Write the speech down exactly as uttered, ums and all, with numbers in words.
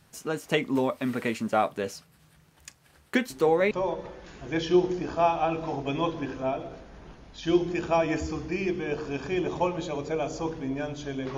let's take lore implications out of this. Good story. אז יש שיעור פתיחה על קורבנות בכלל, שיעור פתיחה יסודי והכרחי לכל מי שרוצה לעסוק בעניין של